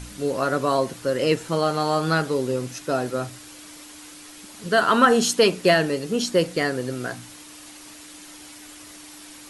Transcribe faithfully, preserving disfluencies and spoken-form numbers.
Bu araba aldıkları ev falan alanlar da oluyormuş galiba. Da ama hiç denk gelmedim. Hiç denk gelmedim ben.